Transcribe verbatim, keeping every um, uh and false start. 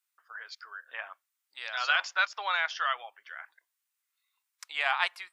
for his career. Yeah. Yeah. Now, so. that's that's the one Astro I won't be drafting. Yeah, I do